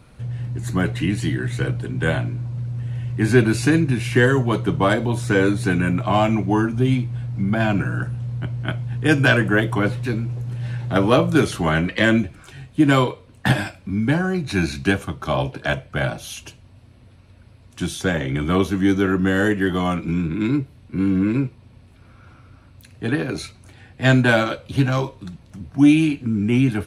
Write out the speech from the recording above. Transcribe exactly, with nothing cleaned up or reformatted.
It's much easier said than done. Is it a sin to share what the Bible says in an unworthy manner? Isn't that a great question? I love this one. And, you know, marriage is difficult at best. Just saying. And those of you that are married, you're going, mm-hmm, mm-hmm. It is. And, uh, you know, we need a